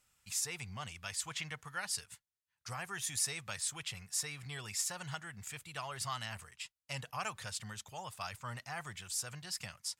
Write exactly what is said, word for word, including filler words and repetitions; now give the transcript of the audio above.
saving money by switching to Progressive. Drivers who save by switching save nearly seven hundred fifty dollars on average, and auto customers qualify for an average of seven discounts.